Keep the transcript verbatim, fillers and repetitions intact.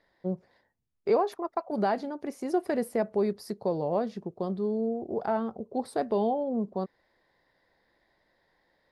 Eu acho que uma faculdade não precisa oferecer apoio psicológico quando o, a- o curso é bom, quando